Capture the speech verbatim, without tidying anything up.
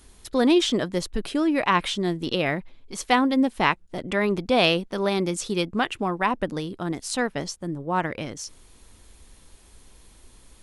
Explanation of this peculiar action of the air is found in the fact that during the day the land is heated much more rapidly on its surface than the water is.